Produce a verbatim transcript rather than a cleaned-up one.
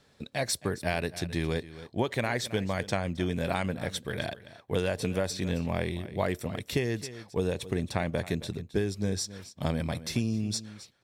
an expert at it to do it. What can I spend my time doing that I'm an expert at? Whether that's investing in my wife and my kids, whether that's putting time back into the business um, and my teams,